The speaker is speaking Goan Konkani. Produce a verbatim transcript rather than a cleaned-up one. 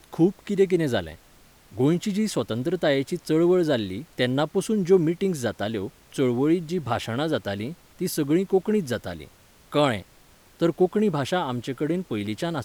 खूब कितें कितें जालें. गोंयची जी स्वतंत्रतायेची चळवळ जाल्ली तेन्ना पसून ज्यो मिटिंग्स जाताल्यो, चळवळींत जीं भाशणां जातालीं, तीं सगळीं कोंकणींत जातालीं. कळ्ळें. तर कोंकणी भाशा आमचे कडेन पयलींच्यान आसा